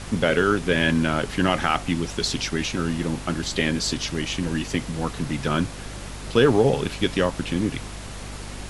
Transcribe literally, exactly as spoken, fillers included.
better, then uh, if you're not happy with the situation, or you don't understand the situation, or you think more can be done, play a role if you get the opportunity.